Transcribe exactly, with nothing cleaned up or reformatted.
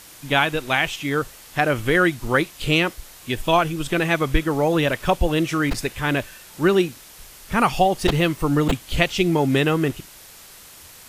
guy that last year had a very great camp. You thought he was going to have a bigger role. He had a couple injuries that kind of really kind of halted him from really catching momentum and